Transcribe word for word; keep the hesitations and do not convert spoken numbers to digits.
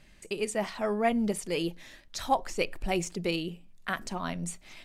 It is a horrendously toxic place to be at times.